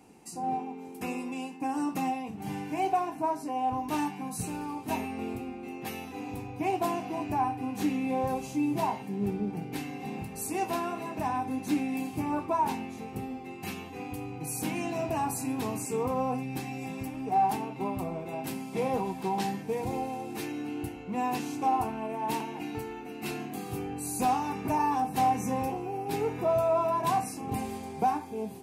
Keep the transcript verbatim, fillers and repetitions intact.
Em mim também. Quem vai fazer uma canção pra mim? Quem vai contar que um dia eu cheguei aqui? Se vai lembrar do dia em que eu parti, e se lembrar se eu sorri agora que eu contei minha história, só pra fazer o coração bater.